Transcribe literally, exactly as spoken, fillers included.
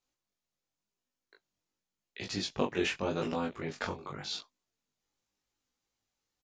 It is published by the Library of Congress.